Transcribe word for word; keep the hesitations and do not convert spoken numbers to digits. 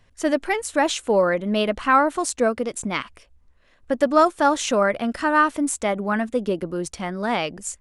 So the prince rushed forward and made a powerful stroke at its neck. But the blow fell short and cut off instead one of the Gigaboo's ten legs.